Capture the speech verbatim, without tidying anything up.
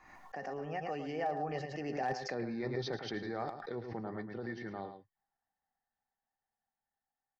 Catalunya acollia algunes activitats que havien de sacsejar el fonament tradicional.